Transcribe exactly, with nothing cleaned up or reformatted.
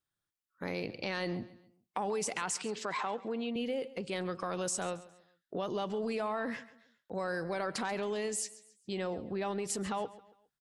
right? And always asking for help when you need it, again, regardless of what level we are or what our title is. You know, we all need some help